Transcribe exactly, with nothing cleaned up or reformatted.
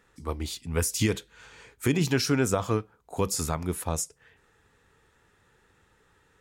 über mich investiert. Finde ich eine schöne Sache, kurz zusammengefasst.